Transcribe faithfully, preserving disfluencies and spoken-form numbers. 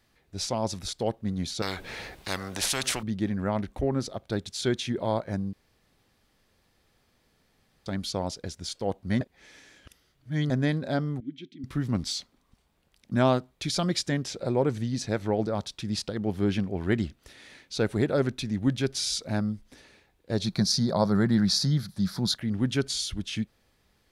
the size of the start menu. So um, the search will be getting rounded corners, updated search U R, and same size as the start menu. And then um, widget improvements. Now, to some extent, a lot of these have rolled out to the stable version already. So if we head over to the widgets, um, as you can see, I've already received the full screen widgets, which you